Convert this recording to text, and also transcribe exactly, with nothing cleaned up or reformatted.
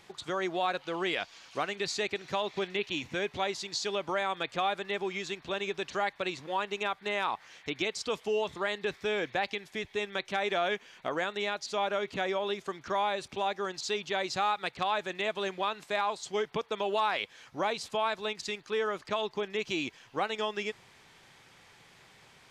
Looks very wide at the rear. Running to second, Colquhoun Nicky. Third placing, Cilla Brown. McIver Neville using plenty of the track, but he's winding up now. He gets to fourth, ran to third. Back in fifth then, Mikado. Around the outside, OK Ollie from Cryers, Plugger and C J's Heart. McIver Neville in one foul swoop, put them away. Race five lengths in clear of Colquhoun Nicky. Running on the...